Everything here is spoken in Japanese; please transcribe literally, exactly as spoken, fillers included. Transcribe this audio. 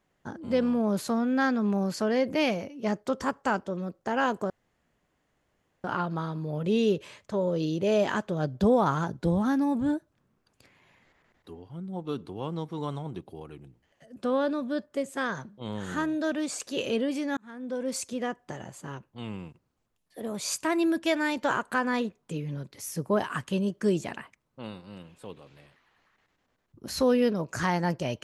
あでうん。もうそんなのもうそれでやっと立ったと思ったら、こう雨漏り、トイレ、あとはドア、ドアノブドアノブ、ドアノブがなんで壊れるの？ドアノブってさ、うん。ハンドル式、L 字のハンドル式だったらさ、うん。それを下に向けないと開かないっていうのってすごい開けにくいじゃない。うんうん。そうだね。そういうのを変えなきゃいけない。